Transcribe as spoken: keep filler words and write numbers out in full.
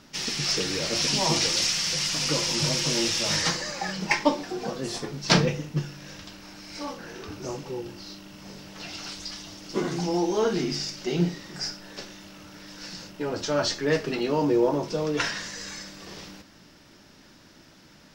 So yeah, I think what? I've got I've got all the what is it? Dog balls. All of these stinks. You want to try scraping it, you owe me one, I'll tell you.